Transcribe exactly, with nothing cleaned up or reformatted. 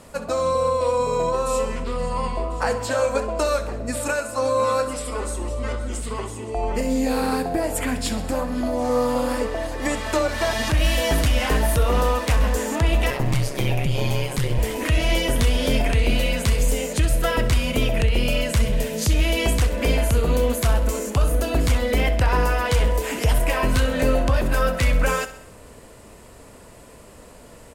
А чё в итоге не сразу? Не сразу, не сразу. И я опять хочу домой. Ведь только близкие от сука. Мы как мечты грызли. Грызли, грызли. Все чувства перегрызли. Чисто безумство тут в воздухе летает. Я скажу любовь, но ты прав.